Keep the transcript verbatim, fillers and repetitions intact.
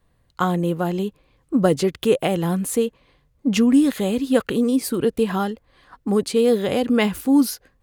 آنے والے بجٹ کے اعلان سے جڑی غیر یقینی صورتحال مجھے غیر محفوظ